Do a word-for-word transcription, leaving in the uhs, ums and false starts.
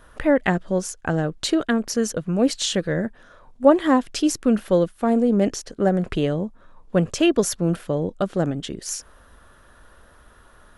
Pared apples, allow two ounces of moist sugar, one half teaspoonful of finely minced lemon peel, one tablespoonful of lemon juice.